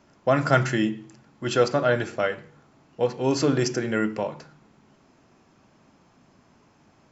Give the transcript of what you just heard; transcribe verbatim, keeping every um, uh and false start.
One country, which was not identified, was also listed in the report.